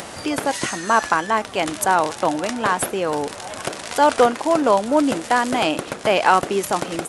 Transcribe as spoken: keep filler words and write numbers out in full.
ที่สัทธรรมาปานลาแก่นเจ้าตรงเว้งลาเซียวเจ้าโดนคู่หลงมู่หนิงต้านไหนแต่เอาปีสองเฮง